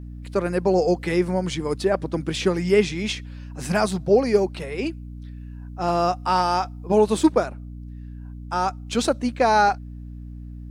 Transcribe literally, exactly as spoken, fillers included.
ktoré nebolo OK v mojom živote a potom prišiel Ježiš a zrazu boli OK uh, a bolo to super. A čo sa týka